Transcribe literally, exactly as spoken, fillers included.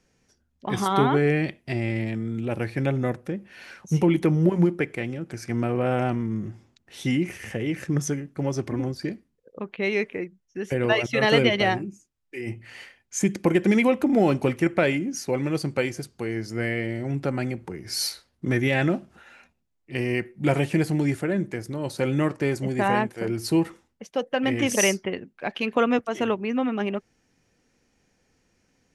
Ajá, Estuve en la región al norte, un sí. pueblito muy, muy pequeño que se llamaba mm, Hig, Heig, no sé cómo se pronuncia, Ok, ok. Es pero al norte tradicionales de del allá. país. Sí. Sí, porque también igual como en cualquier país, o al menos en países pues de un tamaño pues mediano, eh, las regiones son muy diferentes, ¿no? O sea, el norte es muy diferente Exacto. del sur. Es totalmente Es... diferente. Aquí en Colombia pasa lo Sí. mismo, me imagino.